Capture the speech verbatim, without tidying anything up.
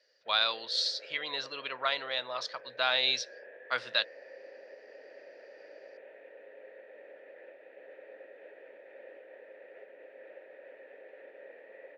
Wales, hearing there's a little bit of rain around the last couple of days. Hopefully that